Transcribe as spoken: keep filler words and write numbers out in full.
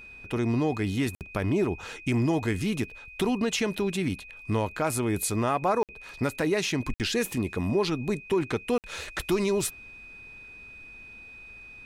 который много ездит по миру и много видит, трудно чем-то удивить. Но оказывается, наоборот, настоящим путешественником может быть только тот, кто не устал